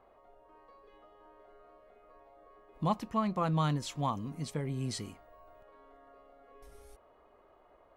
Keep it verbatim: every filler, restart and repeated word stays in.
Multiplying by minus one is very easy.